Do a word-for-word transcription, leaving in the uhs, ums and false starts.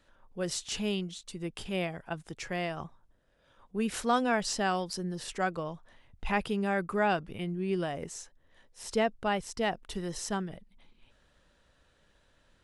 was changed to the care of the trail. We flung ourselves in the struggle, packing our grub in relays, step by step to the summit.